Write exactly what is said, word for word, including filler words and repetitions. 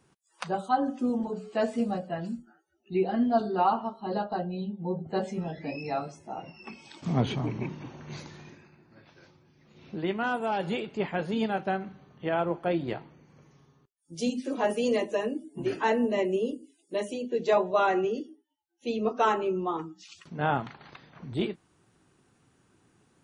دخلت مبتسمة لأن الله خلقني مبتسمة يا أستاذ. ما شاء الله. لماذا جئت حزينة يا رقية؟ جئت حزينة لأنني نسيت جوالي في مكان ما. نعم. جئت